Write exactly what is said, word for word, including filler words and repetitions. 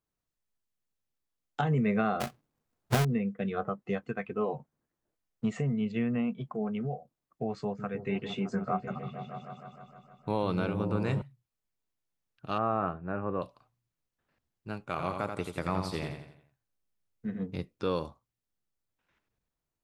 アニメが何年かにわたってやってたけど、にせんにじゅうねん以降にも放送されているシーズンがあった。おお、なるほどね。ああ、なるほど。なんか分かってきたかもしれん。うんうん。えっと、